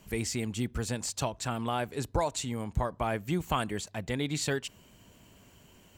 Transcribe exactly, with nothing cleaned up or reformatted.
A C M G Presents Talk Time Live is brought to you in part by Viewfinder's Identity Search.